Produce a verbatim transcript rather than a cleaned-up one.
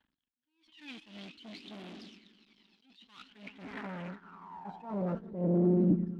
These trees are made two stories, each about three feet high, and strong enough to bear the wind.